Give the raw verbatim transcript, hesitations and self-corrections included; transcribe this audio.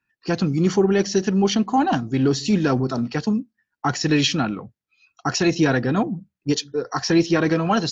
ምክንያቱም ዩኒፎርምሊ ኤክሳይትድ ሞሽን ከሆነ ቬሎሲቲ ይለዋወጣል ምክንያቱም አክሰለሬሽን አለው አክሰለሬት ያደረገ ነው አክሰለሬት ያደረገ ነው ማለት